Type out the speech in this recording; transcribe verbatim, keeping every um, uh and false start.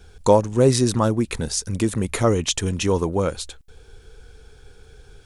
God raises my weakness and gives me courage to endure the worst.